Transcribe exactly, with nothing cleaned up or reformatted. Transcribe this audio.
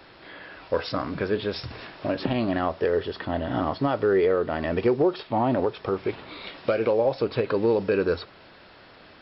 or something, because it just, when it's hanging out there, it's just kind of, I don't know, it's not very aerodynamic. It works fine, it works perfect, but it'll also take a little bit of this